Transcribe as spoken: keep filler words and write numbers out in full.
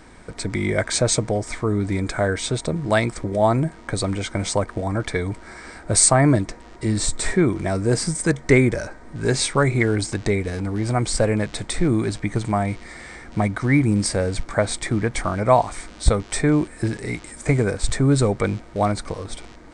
to be accessible through the entire system. Length one, because I'm just going to select one or two. Assignment is two. Now this is the data. This right here is the data, and the reason I'm setting it to two is because my my greeting says press two to turn it off. So two is, think of this, two is open, one is closed.